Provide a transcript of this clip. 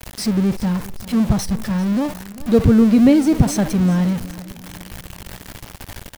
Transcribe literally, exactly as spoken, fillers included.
Possibilità. È un pasto caldo dopo lunghi mesi passati in mare.